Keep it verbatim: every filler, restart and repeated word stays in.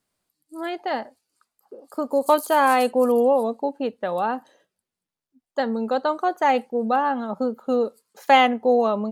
ไม่แต่ คือกูเข้าใจ กูรู้อะว่ากูผิด แต่ว่า แต่มึงก็ต้องเข้าใจกูบ้างอะ คือ คือแฟนกูอะ มึง